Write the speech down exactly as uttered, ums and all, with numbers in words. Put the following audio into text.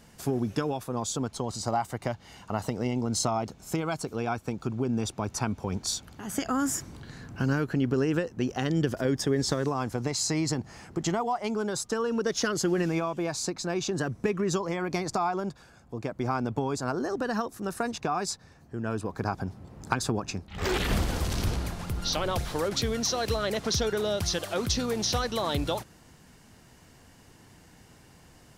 before we go off on our summer tour to South Africa, and I think the England side, theoretically, I think could win this by ten points. That's it, Oz. I know, can you believe it? The end of O two Inside Line for this season. But you know what? England are still in with a chance of winning the R B S Six Nations. A big result here against Ireland. We'll get behind the boys and a little bit of help from the French guys. Who knows what could happen? Thanks for watching. Sign up for O two Inside Line episode alerts at O two inside line dot com.